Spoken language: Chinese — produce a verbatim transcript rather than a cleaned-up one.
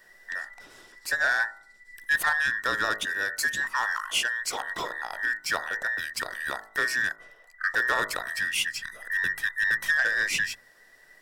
这个一方面大家觉得这句话马生长短啊，就讲的跟没讲一样。但是跟大家讲一件事情啊，你们听，你们听那件事情，